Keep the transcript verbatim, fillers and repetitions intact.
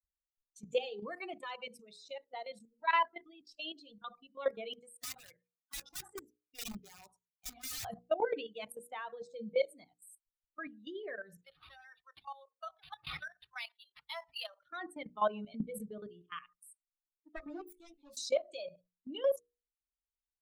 Today, we're going to dive into a shift that is rapidly changing how people are getting discovered, how trust is being built, and how authority gets established in business. For years, business owners were told focus on search rankings, S E O, content volume, and visibility hacks. But the landscape has shifted. News